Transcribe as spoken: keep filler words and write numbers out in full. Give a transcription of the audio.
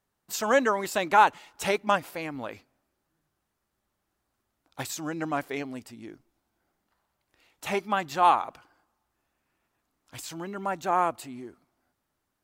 Surrender, and we're saying, God, take my family. I surrender my family to you. Take my job. I surrender my job to you.